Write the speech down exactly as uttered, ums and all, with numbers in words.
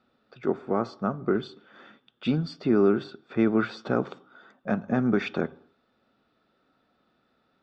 Of vast numbers, gene-stealers favor stealth and ambush tactics.